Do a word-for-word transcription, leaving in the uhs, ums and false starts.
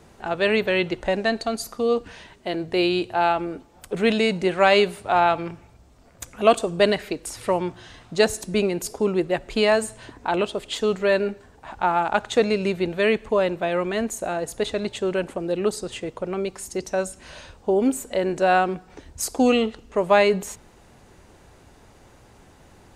are very, very dependent on school, and they um, really derive um, a lot of benefits from just being in school with their peers. A lot of children uh, actually live in very poor environments, uh, especially children from the low socioeconomic status homes, and um, school provides